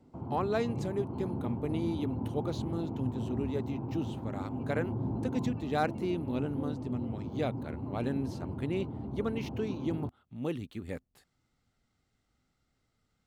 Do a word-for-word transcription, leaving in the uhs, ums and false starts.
On line ژھٲنٛڑِو تِم company یِم talks منٛز تُہنٛدِ ضروٗریٲتی جُز فراہم کرن تہٕ گٔژھِو تجارتی مٲلن منٛز تِمن مُہیا کرن والٮ۪ن سمکھٕنہِ یِمن نِش تُہۍ یِم مٔلۍ ہیٚکِو ہٮ۪تھ۔